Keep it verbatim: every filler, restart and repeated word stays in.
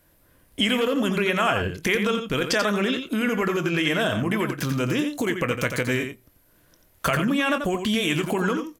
இருவரும் இன்றைய நாள் தேர்தல் பிரச்சாரங்களில் ஈடுபடுவதில்லை என முடிவெடுத்திருந்தது குறிப்பிடத்தக்கது. கடுமையான போட்டியை எதிர்கொள்ளும்